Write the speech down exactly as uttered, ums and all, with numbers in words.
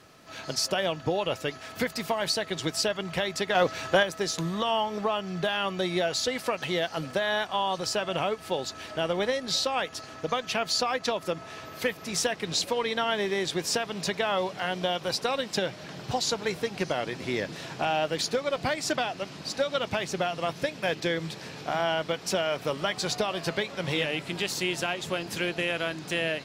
and stay on board, I think. fifty-five seconds with seven K to go. There's this long run down the uh, seafront here, and there are the seven hopefuls. Now they're within sight. The bunch have sight of them. fifty seconds, forty-nine it is with seven to go, and uh, they're starting to possibly think about it here. Uh, they've still got a pace about them, still got a pace about them. I think they're doomed, uh, but uh, the legs are starting to beat them here. Yeah, you can just see his eyes went through there, and uh,